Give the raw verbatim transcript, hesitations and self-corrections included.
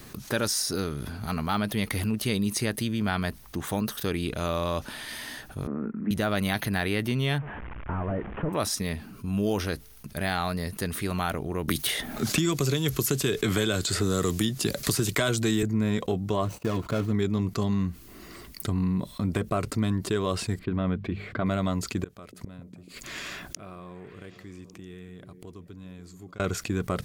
Teraz, áno, máme tu nejaké hnutie iniciatívy, máme tu fond, ktorý uh, vydáva nejaké nariadenia, ale čo vlastne môže reálne ten filmár urobiť? Tých opatrení v podstate veľa, čo sa dá robiť. V podstate každej jednej oblasti, alebo v každom jednom tom tom departmente vlastne, keď máme tých kameramanský department, tých uh, rekvizity a podobne, zvukársky department,